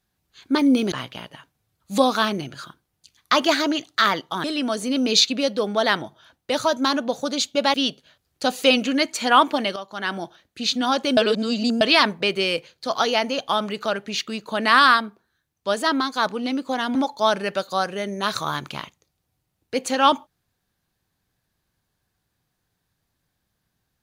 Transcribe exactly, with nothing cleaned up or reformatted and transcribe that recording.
من نمی برگردم. واقعا نمیخوام. اگه همین الان یه لیموزین مشکی بیاد دنبالم و بخواد منو با خودش ببرید تا فنجون ترامپ رو نگاه کنم و پیشنهاد ملونویلیماری هم بده تا آینده آمریکا رو پیشگویی کنم، بازم من قبول نمی کنم، اما قاره به قاره نخواهم کرد. به ترامپ